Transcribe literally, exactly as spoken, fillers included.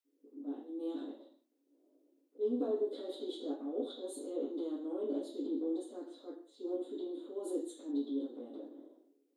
war eine Mehrheit. Klingbeil bekräftigte auch, dass er in der neuen S P D-Bundestagsfraktion für den Vorsitz kandidieren werde.